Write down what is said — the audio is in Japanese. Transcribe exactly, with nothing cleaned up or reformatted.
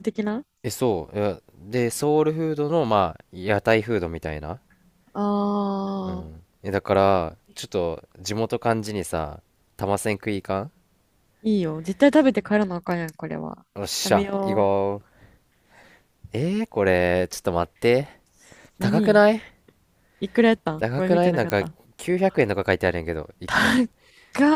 的な。え、そう。いやで、ソウルフードの、まあ、屋台フードみたいな。うあん。え、だから、ちょっと、地元感じにさ、玉せん食いかん。いいよ。絶対食べて帰らなあかんやん、これは。よっし食べゃ、行よこう。えー、これ、ちょっと待って。う。何高くない？いくらやったんこれ見高くない？なんか、てなかった。きゅうひゃくえんとか書いてあるんやけど、一個。高っ。